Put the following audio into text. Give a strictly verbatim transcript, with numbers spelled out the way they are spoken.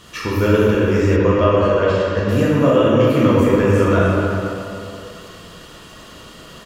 שוברת טלוויזיה כל פעם מחדש, תגיע כבר, מיקי מעוף ילד זונה.